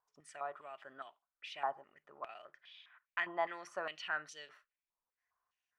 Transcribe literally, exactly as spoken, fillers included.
and so I'd rather not share them with the world. And then also in terms of